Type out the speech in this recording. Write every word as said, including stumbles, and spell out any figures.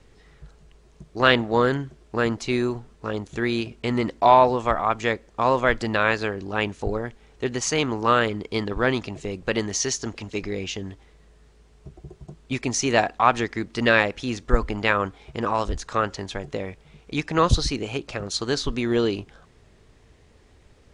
line one, line two, line three, and then all of our object, all of our denies are line four. They're the same line in the running config, but in the system configuration, you can see that object group deny I P is broken down and all of its contents right there. You can also see the hit count, so this will be really